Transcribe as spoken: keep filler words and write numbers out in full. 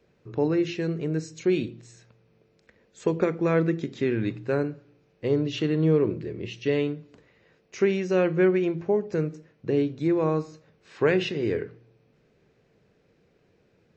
Pollution in the streets. Sokaklardaki kirlilikten endişeleniyorum demiş Jane. Trees are very important. They give us fresh air.